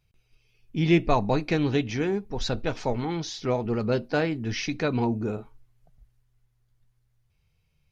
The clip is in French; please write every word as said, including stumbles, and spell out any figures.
Il est par Breckinridge pour sa performance lors de la bataille de Chickamauga.